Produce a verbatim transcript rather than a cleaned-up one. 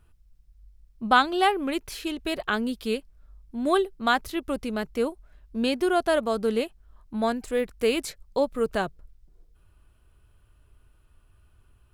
বাংলার মৃৎশিল্পের আঙিকে মূল মাতৃপ্রতিমাতেও মেদুরতার বদলে মন্ত্রের তেজ ও প্রতাপ